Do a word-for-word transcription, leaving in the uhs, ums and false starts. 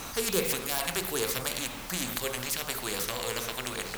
ให้เด็กฝึกงานนี่ไปคุยกับเขาไหมอีกผู้หญิงคนหนึ่งที่ชอบไปคุยกับเขาเออแล้วเขาก็ดูเอ็นดู